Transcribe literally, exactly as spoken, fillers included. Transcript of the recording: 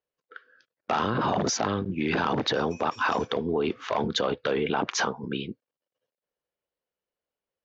把學生與校長或校董會放在對立層面